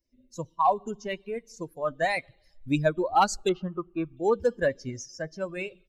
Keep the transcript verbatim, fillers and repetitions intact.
So how to check it? So for that, we have to ask patient to keep both the crutches such a way